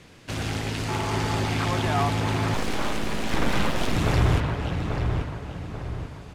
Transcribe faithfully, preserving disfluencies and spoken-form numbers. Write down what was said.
Slow down.